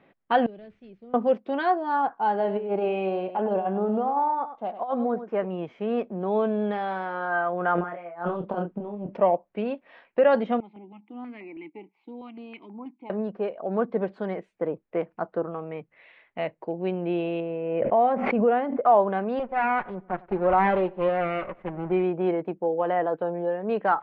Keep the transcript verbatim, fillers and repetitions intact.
Allora, sì, sono fortunata ad avere, allora, non ho, cioè, ho molti amici, non eh, una marea, non, tan- non troppi, però diciamo sono fortunata che le persone, ho molte amiche, ho molte persone strette attorno a me. Ecco, quindi ho sicuramente, ho un'amica in particolare che è, se mi devi dire tipo qual è la tua migliore amica,